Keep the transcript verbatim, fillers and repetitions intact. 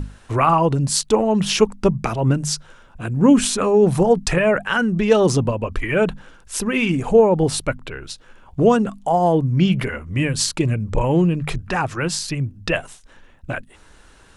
growled and storms shook the battlements, and Rousseau, Voltaire, and Beelzebub appeared, three horrible spectres. One all meagre, mere skin and bone, and cadaverous, seemed death. That